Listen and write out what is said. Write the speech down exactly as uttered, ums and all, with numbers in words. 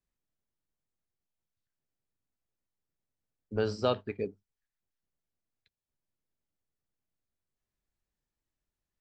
بالظبط كده.